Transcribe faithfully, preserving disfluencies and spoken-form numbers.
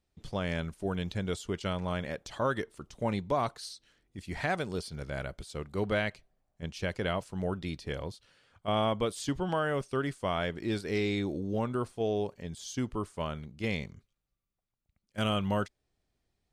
plan for Nintendo Switch Online at Target for twenty bucks. If you haven't listened to that episode, go back and check it out for more details. Uh, but Super Mario thirty-five is a wonderful and super fun game. And on March